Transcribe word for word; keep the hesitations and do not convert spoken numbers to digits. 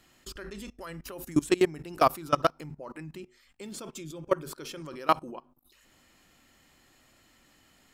Strategic point of view से ये meeting काफी ज्यादा इंपॉर्टेंट थी, इन सब चीजों पर डिस्कशन वगैरह हुआ।